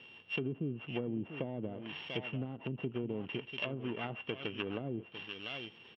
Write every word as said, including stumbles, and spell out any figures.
So this is where we saw that it's not integrated into every aspect of your life.